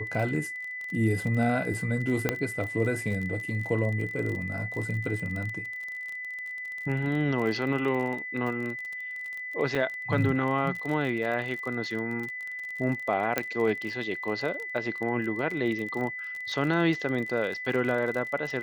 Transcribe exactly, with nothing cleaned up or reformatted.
locales y es una, es una industria que está floreciendo aquí en Colombia, pero una cosa impresionante. Mm, No, eso no lo, no, l- o sea, cuando uno va como de viaje, conoce un, un parque o X o Y cosa, así como un lugar, le dicen como zona de avistamiento de aves, pero la verdad, para ser